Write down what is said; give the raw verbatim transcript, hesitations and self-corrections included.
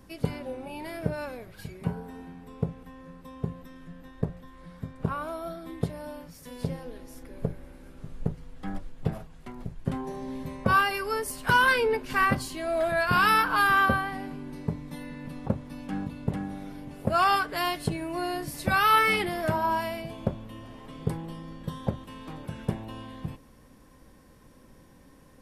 He didn't mean to hurt you. I'm just a jealous girl. I was trying to catch your eye. Thought that you was trying to hide.